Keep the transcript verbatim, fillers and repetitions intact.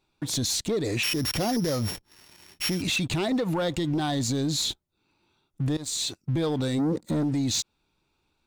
It's a skittish. It's kind of, she, she kind of recognizes this building and these